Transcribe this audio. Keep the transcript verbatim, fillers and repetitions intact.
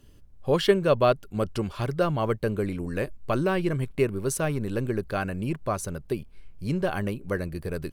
ஹோஷங்காபாத் மற்றும் ஹர்தா மாவட்டங்களில் உள்ள பல்லாயிரம் ஹெக்டேர் விவசாய நிலங்களுக்கான நீர்ப்பாசனத்தை இந்த அணை வழங்குகிறது.